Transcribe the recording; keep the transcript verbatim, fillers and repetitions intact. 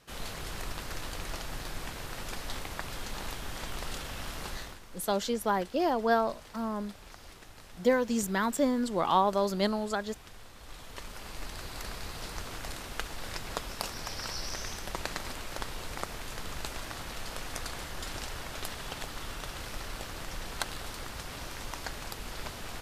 So she's like, yeah, well, um, there are these mountains where all those minerals are just...